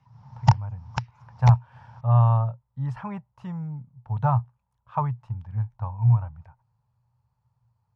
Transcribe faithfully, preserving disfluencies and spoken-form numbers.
되게 마련입니다. 자, 어, 이 상위팀보다 하위팀들을 더 응원합니다.